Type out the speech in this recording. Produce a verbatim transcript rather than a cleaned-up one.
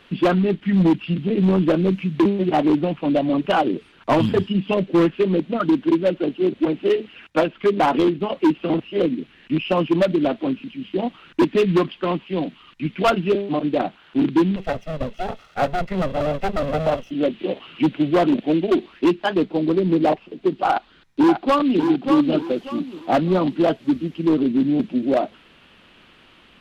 jamais pu motiver, ils n'ont jamais pu donner la raison fondamentale. En mmh. fait, ils sont coincés maintenant, les présidents sont coincés parce que la raison essentielle du changement de la Constitution était l'obtention du troisième mandat pour donner façon d'affaires avec une monarchisation du pouvoir au Congo. Et ça, les Congolais ne l'acceptent pas. Et comme le président Sassou a mis en place depuis qu'il est revenu au pouvoir